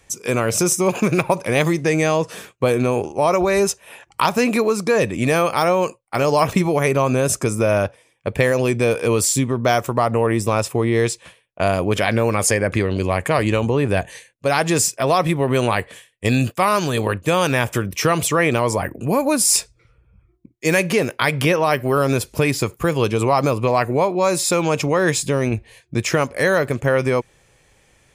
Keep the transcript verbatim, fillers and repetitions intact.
in our system and, all, and everything else. But in a lot of ways, I think it was good. You know, I don't I know a lot of people hate on this because the apparently the it was super bad for minorities in the last four years, uh, which I know when I say that, people are going to be like, oh, you don't believe that. But I just a lot of people are being like, and finally, we're done after Trump's reign. I was like, what was. And again, I get like we're in this place of privilege as white males, but like what was so much worse during the Trump era compared to the